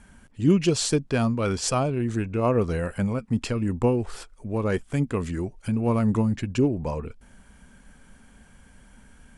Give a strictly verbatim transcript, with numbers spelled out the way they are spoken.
You just sit down by the side of your daughter there and let me tell you both what I think of you and what I'm going to do about it.